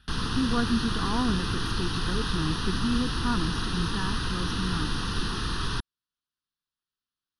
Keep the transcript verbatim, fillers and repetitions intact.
He wasn't at all in a fit state to go tonight, but he had promised, and that was enough.